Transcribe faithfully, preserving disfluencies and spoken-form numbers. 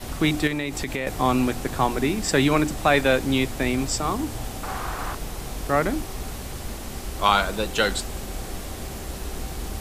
We do need to get on with the comedy. So you wanted to play the new theme song, Broden? Oh, that joke's